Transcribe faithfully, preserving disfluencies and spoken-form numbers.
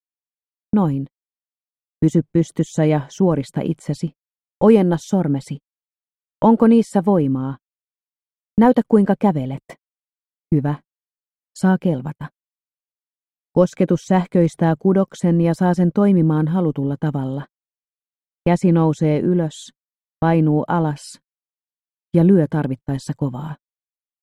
Noin. Pysy pystyssä ja suorista itsesi. Ojenna sormesi. Onko niissä voimaa? Näytä kuinka kävelet. Hyvä. Saa kelvata. Kosketus sähköistää kudoksen ja saa sen toimimaan halutulla tavalla. Käsi nousee ylös, painuu alas ja lyö tarvittaessa kovaa.